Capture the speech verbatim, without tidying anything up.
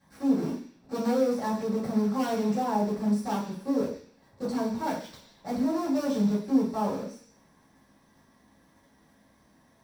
Food. The nose, after becoming hard and dry, becomes soft and fluid. The tongue parched, and total aversion to food follows.